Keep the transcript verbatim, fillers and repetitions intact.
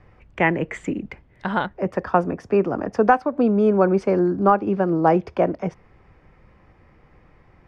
can exceed. Uh-huh. It's a cosmic speed limit. So that's what we mean when we say not even light can